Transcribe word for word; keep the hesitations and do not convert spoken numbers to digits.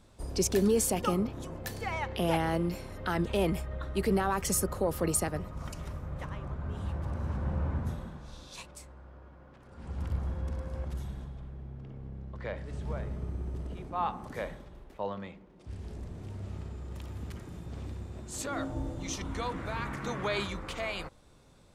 Just give me a second, and I'm in. You can now access the core, forty-seven. Die with me. Shit. Okay, this way. Keep up. Okay, follow me. Sir, you should go back the way you came.